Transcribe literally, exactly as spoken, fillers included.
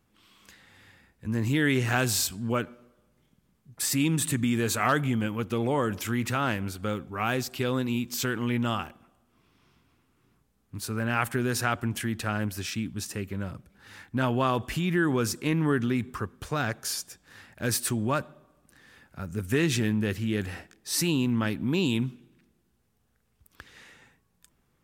And then here he has what seems to be this argument with the Lord three times about rise, kill, and eat, certainly not. And so then after this happened three times, the sheet was taken up. Now, while Peter was inwardly perplexed as to what uh, the vision that he had seen might mean,